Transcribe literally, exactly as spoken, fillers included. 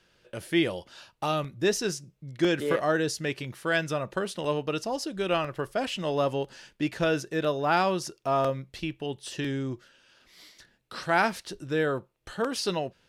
a feel. Um, this is good yeah. for artists making friends on a personal level, but it's also good on a professional level because it allows um, people to craft their personal